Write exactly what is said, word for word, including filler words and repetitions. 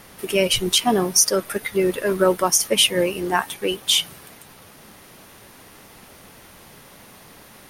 Navigation channels still preclude a robust fishery in that reach.